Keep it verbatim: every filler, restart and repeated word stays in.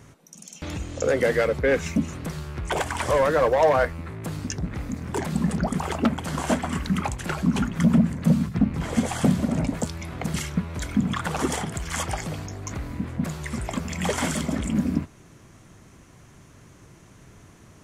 I think I got a fish. Oh, I got a walleye.